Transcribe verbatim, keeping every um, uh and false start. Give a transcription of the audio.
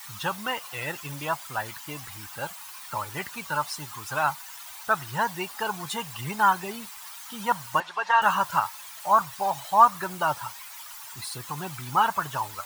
जब मैं air India flight के भीतर टॉयलेट की तरफ से गुजरा तब यह देखकर मुझे घिन आ गई कि यह बजबजा रहा था और बहुत गंदा था। इससे तो मैं बीमार पड़ जाऊंगा।